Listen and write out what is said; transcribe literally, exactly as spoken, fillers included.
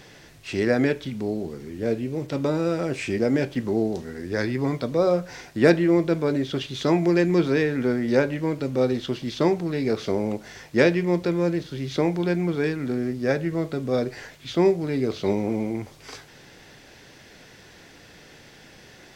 Chez la mère Thibault, il y a du bon tabac. Chez la mère Thibault, il y a du bon tabac. Il y a du bon tabac, des saucissons pour les demoiselles. Il y a du bon tabac, des saucissons pour les garçons. Il y a du bon tabac, des saucissons pour les demoiselles. Il y a du bon tabac, des saucissons pour les garçons.